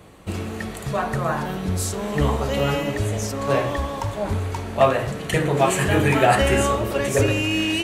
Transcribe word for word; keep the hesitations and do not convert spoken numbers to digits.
quattro anni. No, quattro anni. tre. Vabbè, il tempo passa più per i gatti, insomma, praticamente.